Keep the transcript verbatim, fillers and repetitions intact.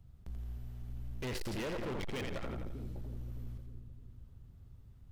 Estudiar por mi cuenta.